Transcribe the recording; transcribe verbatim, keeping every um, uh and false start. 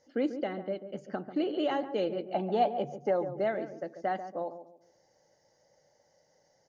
Free Standard is completely outdated, and yet it's still very successful.